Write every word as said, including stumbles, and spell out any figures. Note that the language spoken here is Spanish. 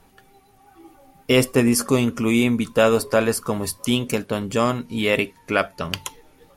Este disco incluía invitados tales como Sting, Elton John y Eric Clapton.